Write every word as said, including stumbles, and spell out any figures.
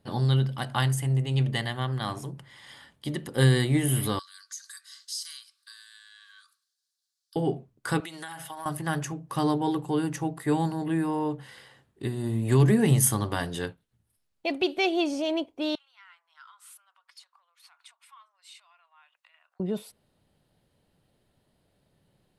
Onları a- aynı senin dediğin gibi denemem lazım. Gidip e, yüz yüze alıyorum. Çünkü şey o kabinler falan filan çok kalabalık oluyor, çok yoğun oluyor. E, yoruyor insanı bence. Ya bir de hijyenik değil yani aslında bakacak olursak. Çok fazla şu aralar e, uyuz